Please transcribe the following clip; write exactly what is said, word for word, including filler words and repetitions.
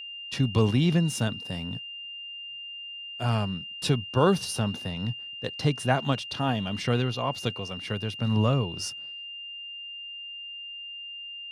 to believe in something, um, to birth something that takes that much time. I'm sure there was obstacles. I'm sure there's been lows.